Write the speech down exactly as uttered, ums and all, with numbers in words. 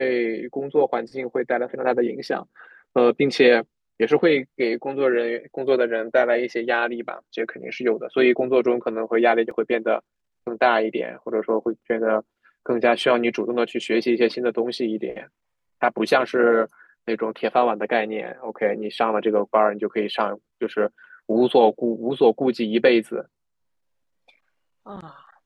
对工作环境会带来非常大的影响，呃，并且也是会给工作人员工作的人带来一些压力吧，这肯定是有的。所以工作中可能会压力就会变得更大一点，或者说会变得更加需要你主动的去学习一些新的东西一点。它不像是那种铁饭碗的概念 ，OK， 你上了这个班你就可以上，就是无所顾无所顾忌一辈子。啊，